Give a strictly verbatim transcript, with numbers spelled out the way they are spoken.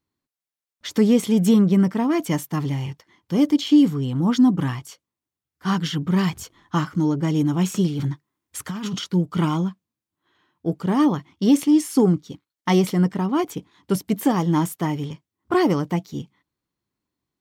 что если деньги на кровати оставляют, то это чаевые, можно брать. «Как же брать?» — ахнула Галина Васильевна. «Скажут, что украла». «Украла, если из сумки, а если на кровати, то специально оставили. Правила такие.